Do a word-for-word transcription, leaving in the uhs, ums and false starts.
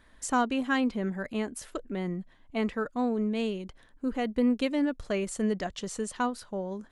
saw behind him her aunt's footman and her own maid, who had been given a place in the Duchess's household.